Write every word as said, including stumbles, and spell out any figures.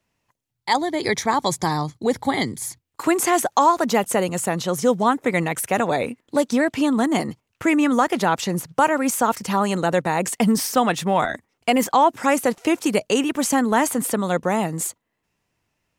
Elevate your travel style with Quince. Quince has all the jet-setting essentials you'll want for your next getaway, like European linen, premium luggage options, buttery soft Italian leather bags, and so much more. And is all priced at fifty to eighty percent less than similar brands.